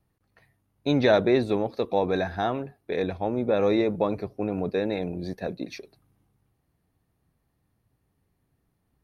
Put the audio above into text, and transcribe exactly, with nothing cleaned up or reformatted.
این جعبه زمخت قابل حمل به الهامی برای بانک خون مدرن امروزی تبدیل شد.